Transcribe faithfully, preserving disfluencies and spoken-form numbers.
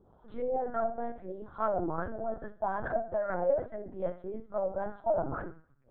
Genealogy Holomon was the son of Darius and Beatrice Vogel Holomon.